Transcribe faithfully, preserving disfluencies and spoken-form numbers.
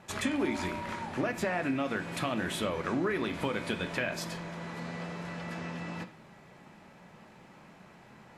Too easy. Let's add another ton or so to really put it to the test.